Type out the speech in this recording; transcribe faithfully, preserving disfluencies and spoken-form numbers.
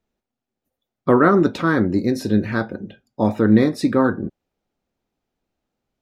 Around the time the incident happened, author Nancy Garden